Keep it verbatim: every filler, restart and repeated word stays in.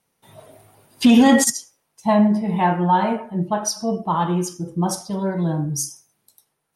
Felids tend to have lithe and flexible bodies with muscular limbs.